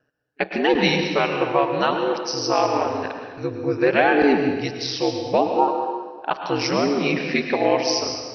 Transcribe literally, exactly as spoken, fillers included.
Akken ad yeffer lbaḍna ur ttẓarren, deg udrar ideg i tt-ṣubbeḍ, aqjun yif-ik ɣur-sen.